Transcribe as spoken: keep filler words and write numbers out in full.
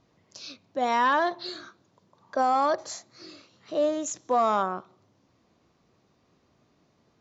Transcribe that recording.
Bear got his ball.